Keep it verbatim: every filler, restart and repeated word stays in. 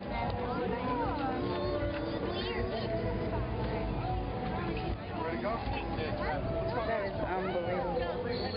That is unbelievable.